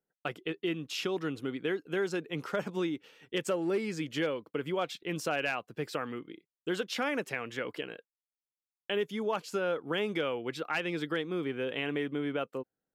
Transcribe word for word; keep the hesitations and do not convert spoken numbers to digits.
like in children's movie, there there's an incredibly, it's a lazy joke, but if you watch Inside Out, the Pixar movie, there's a Chinatown joke in it. And if you watch the Rango, which I think is a great movie, the animated movie about the